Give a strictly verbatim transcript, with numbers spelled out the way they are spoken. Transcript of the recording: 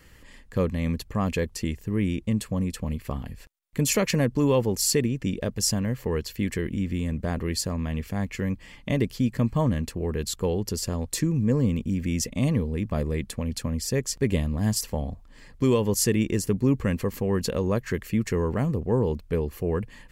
codenamed Project T three, in twenty twenty-five. Construction at Blue Oval City, the epicenter for its future E V and battery cell manufacturing and a key component toward its goal to sell two million E Vs annually by late twenty twenty-six, began last fall. Blue Oval City is the blueprint for Ford's electric future around the world, Bill Ford,